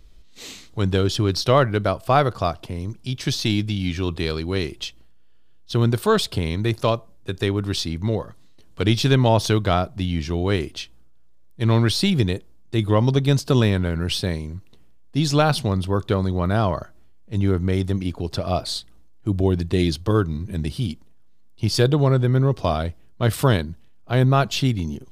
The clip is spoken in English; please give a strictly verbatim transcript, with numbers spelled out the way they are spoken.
When those who had started about five o'clock came, each received the usual daily wage. So when the first came, they thought that they would receive more, but each of them also got the usual wage. And on receiving it, they grumbled against the landowner, saying, These last ones worked only one hour, and you have made them equal to us, who bore the day's burden and the heat. He said to one of them in reply, My friend, I am not cheating you.